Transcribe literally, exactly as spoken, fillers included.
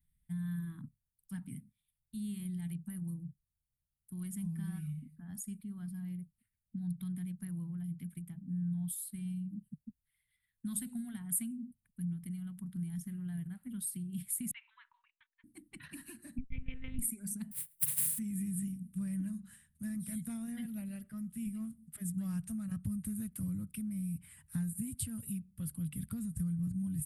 ah, rápida. Y el arepa de huevo. Tú ves en cada, Uy, cada sitio, vas a ver un montón de arepa de huevo, la gente frita. No sé, no sé cómo la hacen, pues no he tenido la oportunidad de hacerlo, la verdad, pero sí, sí sé que es deliciosa. sí, sí, sí. Bueno, me ha encantado de verdad hablar contigo. Pues voy Bueno, a tomar apuntes de todo lo que me has dicho y pues cualquier cosa te vuelvo a molestar.